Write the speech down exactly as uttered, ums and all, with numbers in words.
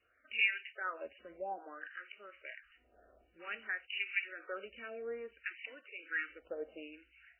canned salads from Walmart are perfect. One has two hundred thirty calories and fourteen grams of protein,